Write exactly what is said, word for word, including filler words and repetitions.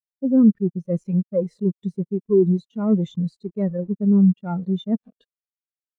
His unprepossessing face looked as if he pulled his childishness together with an unchildish effort.